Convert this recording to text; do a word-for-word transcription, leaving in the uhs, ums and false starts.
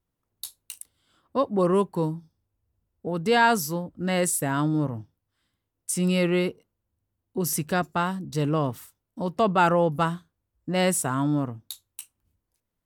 okpòrokō ụ̀dị azụ̀ na-ese anwụrụ̀ tinyere osikapa jollof ụtọ bara ụba na-ese anwụrụ̀